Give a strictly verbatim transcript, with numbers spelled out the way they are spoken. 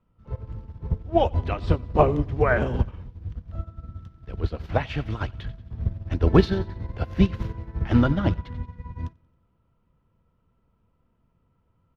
What doesn't bode well? There was a flash of light, and the wizard, the thief, and the knight